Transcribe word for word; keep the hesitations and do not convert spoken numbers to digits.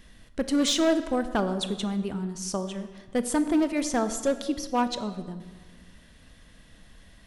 But to assure the poor fellows, rejoined the honest soldier, that something of yourself still keeps watch over them,